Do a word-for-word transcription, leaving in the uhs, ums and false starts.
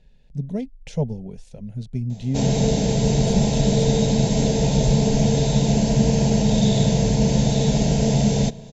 The great trouble with them has been due to the features.